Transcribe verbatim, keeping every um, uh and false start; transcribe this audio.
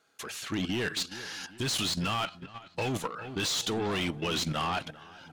for three years. This was not over. This story was not